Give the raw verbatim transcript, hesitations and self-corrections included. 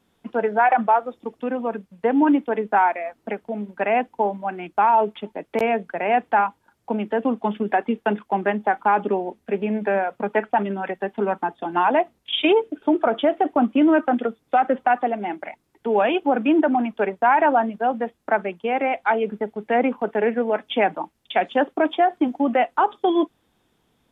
monitorizarea în baza structurilor de monitorizare, precum Greco, Monegal, C P T, Greta, Comitetul Consultativ pentru Convenția Cadru privind protecția minorităților naționale și sunt procese continue pentru toate statele membre. Doi, vorbim de monitorizarea la nivel de supraveghere a executării hotărârilor C E D O. Și acest proces include absolut